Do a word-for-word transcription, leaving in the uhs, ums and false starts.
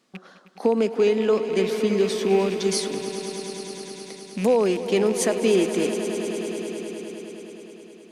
come quello del Figlio suo Gesù. Voi che non sapete